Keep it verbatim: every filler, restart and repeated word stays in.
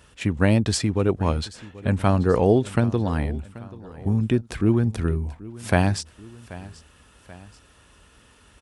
She ran to see what it was, and found her old friend the lion, wounded through and through, fast, fast, fast.